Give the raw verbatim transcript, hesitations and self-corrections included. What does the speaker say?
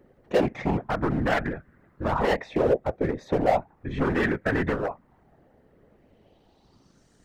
Quel crime abominable! La réaction appelait cela violer le palais des rois.